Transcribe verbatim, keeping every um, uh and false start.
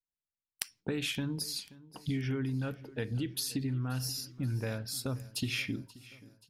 Patients usually note a deep seated mass in their soft tissue.